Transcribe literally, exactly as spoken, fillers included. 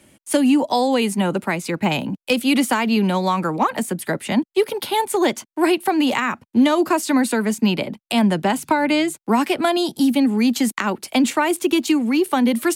so you always know the price you're paying. If you decide you no longer want a subscription, you can cancel it right from the app. No customer service needed. And the best part is, Rocket Money even reaches out and tries to get you refunded for